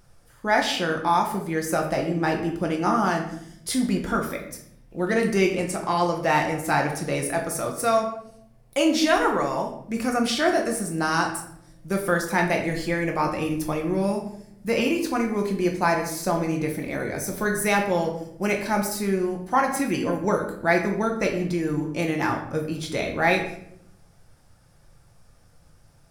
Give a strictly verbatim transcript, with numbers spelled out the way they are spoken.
pressure off of yourself that you might be putting on to be perfect. We're going to dig into all of that inside of today's episode. So in general, because I'm sure that this is not the first time that you're hearing about the eighty twenty rule, the eighty twenty rule can be applied in so many different areas. So for example, when it comes to productivity or work, right? The work that you do in and out of each day, right?